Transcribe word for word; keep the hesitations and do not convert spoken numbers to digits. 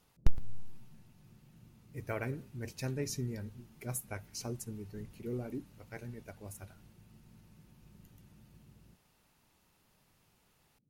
Eta orain, merchandising-ean gaztak saltzen dituen kirolari bakarrenetakoa zara.